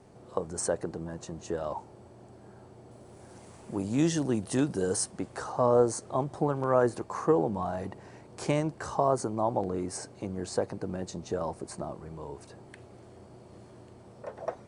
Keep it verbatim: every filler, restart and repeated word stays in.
of the second dimension gel. We usually do this because unpolymerized acrylamide can cause anomalies in your second dimension gel if it's not removed.